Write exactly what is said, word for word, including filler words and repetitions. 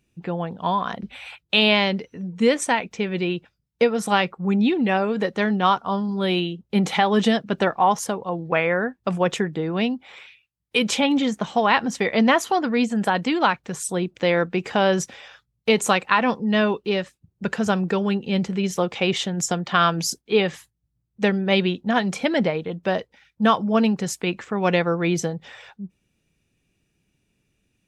going on. And this activity, it was like when you know that they're not only intelligent, but they're also aware of what you're doing, it changes the whole atmosphere. And that's one of the reasons I do like to sleep there, because it's like, I don't know if, because I'm going into these locations sometimes, if they're maybe not intimidated, but not wanting to speak for whatever reason.